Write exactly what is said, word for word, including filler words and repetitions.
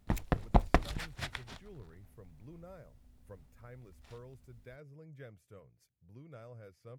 with a stunning piece of jewelry from Blue Nile. From timeless pearls to dazzling gemstones, Blue Nile has some